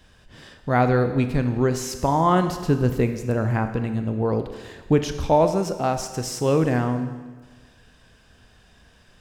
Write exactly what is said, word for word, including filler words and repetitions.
Rather, we can respond to the things that are happening in the world, which causes us to slow down,